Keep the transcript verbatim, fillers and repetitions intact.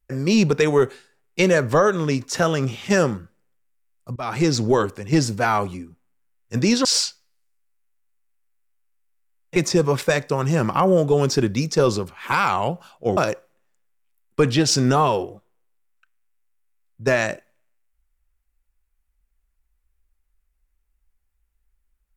me, but they were inadvertently telling him about his worth and his value. And these are negative effect on him. I won't go into the details of how or what, but just know that